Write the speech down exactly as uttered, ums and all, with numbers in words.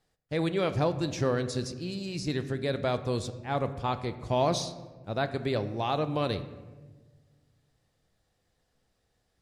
Hey, when you have health insurance, it's easy to forget about those out-of-pocket costs. Now, that could be a lot of money.